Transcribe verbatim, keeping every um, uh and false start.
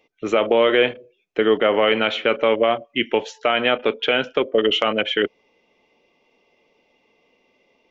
Zabory, druga wojna światowa i powstania to często poruszane wśród